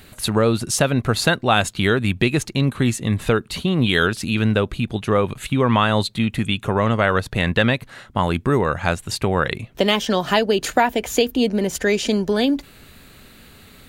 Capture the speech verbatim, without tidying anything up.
It rose seven percent last year, the biggest increase in thirteen years, even though people drove fewer miles due to the coronavirus pandemic. Molly Brewer has the story. The National Highway Traffic Safety Administration blamed